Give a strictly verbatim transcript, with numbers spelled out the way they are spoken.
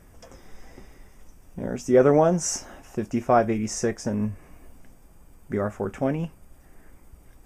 There's the other ones, fifty-five eighty-six and B R four twenty.